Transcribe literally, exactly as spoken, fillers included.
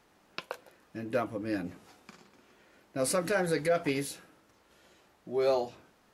and dump them in. Now sometimes the guppies will